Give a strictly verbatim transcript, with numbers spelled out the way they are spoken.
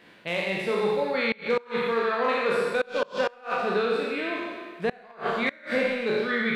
And, and so before we go any further, I want to give a special shout out to those of you that are here taking the three-week